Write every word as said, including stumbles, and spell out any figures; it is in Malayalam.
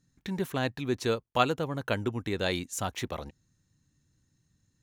ട്ടിന്റെ ഫ്ലാറ്റിൽ വെച്ച് പലതവണ കണ്ടുമുട്ടിയതായി സാക്ഷി പറഞ്ഞു.